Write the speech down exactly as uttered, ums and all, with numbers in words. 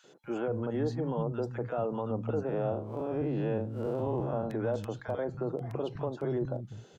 Josep Maria Simó destacà el món empresarial i dirigí diversos càrrecs de responsabilitat.